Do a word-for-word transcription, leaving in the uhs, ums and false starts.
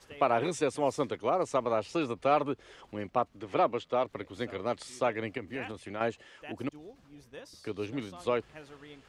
Para a recepção ao Santa Clara, sábado às seis da tarde, um empate deverá bastar para que os encarnados se sagrem campeões nacionais, o que não que dois mil e dezoito